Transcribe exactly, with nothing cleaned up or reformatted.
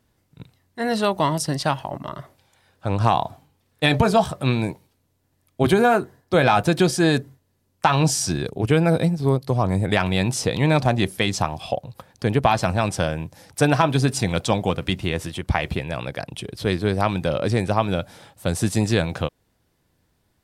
嗯，那那时候广告成效好吗？很好，也不是说嗯，我觉得对啦，这就是当时我觉得那个哎，说多少年前，两年前，因为那个团体非常红，对，你就把它想象成真的，他们就是请了中国的 B T S 去拍片那样的感觉，所以所以他们的，而且你知道他们的粉丝经纪人可。